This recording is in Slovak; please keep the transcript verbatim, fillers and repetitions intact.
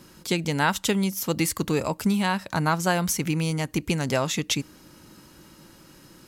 kde návštevníctvo diskutuje o knihách a navzájom si vymieňa tipy na ďalšie čítanie.